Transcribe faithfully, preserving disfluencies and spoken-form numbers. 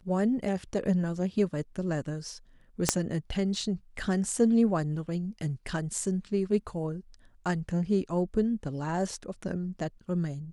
One after another he read the letters, with an attention constantly wandering and constantly recalled, until he opened the last of them that remained.